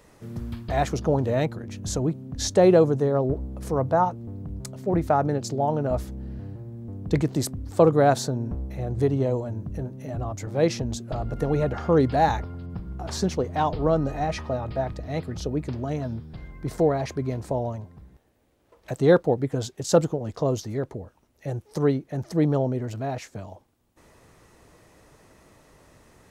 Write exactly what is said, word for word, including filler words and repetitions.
Ash was going to Anchorage, so we stayed over there for about forty-five minutes, long enough to get these photographs and, and video and, and, and observations, uh, but then we had to hurry back, essentially outrun the ash cloud back to Anchorage so we could land before ash began falling at the airport, because it subsequently closed the airport, and three, and three millimeters of ash fell.